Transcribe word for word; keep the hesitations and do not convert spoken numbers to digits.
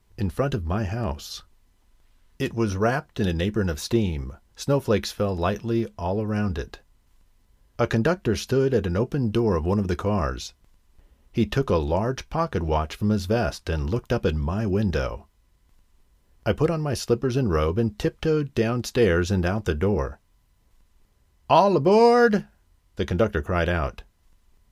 in front of my house. It was wrapped in an apron of steam. Snowflakes fell lightly all around it. A conductor stood at an open door of one of the cars. He took a large pocket watch from his vest and looked up at my window. I put on my slippers and robe and tiptoed downstairs and out the door. "All aboard!" the conductor cried out.